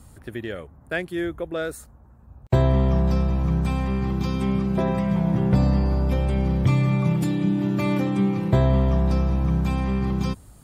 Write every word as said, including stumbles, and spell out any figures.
with the video. Thank you. God bless.